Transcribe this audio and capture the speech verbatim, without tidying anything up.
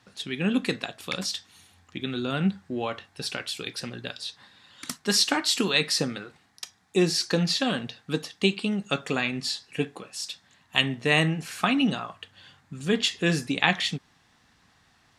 So we're going to look at that first. We're going to learn what the struts to X M L does. The struts to X M L is concerned with taking a client's request and then finding out which is the action